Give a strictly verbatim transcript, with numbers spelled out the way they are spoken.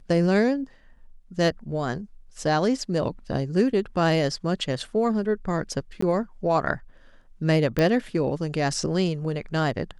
They learned that one, Sally's milk, diluted by as much as four hundred parts of pure water, made a better fuel than gasoline when ignited.